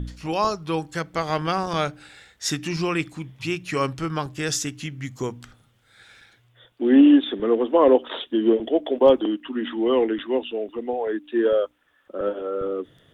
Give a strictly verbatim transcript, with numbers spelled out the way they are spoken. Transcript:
Toi, donc apparemment, euh, c'est toujours les coups de pied qui ont un peu manqué à cette équipe du C O P. Oui, c'est malheureusement. Alors, il y a eu un gros combat de tous les joueurs. Les joueurs ont vraiment été... Euh, euh,